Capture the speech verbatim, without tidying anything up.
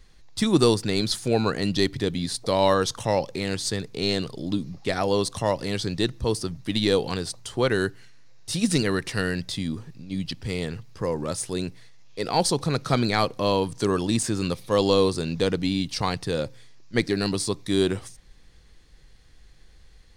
Two of those names, former N J P W stars Carl Anderson and Luke Gallows. Carl Anderson did post a video on his Twitter teasing a return to New Japan Pro Wrestling, and also kind of coming out of the releases and the furloughs and W W E trying to make their numbers look good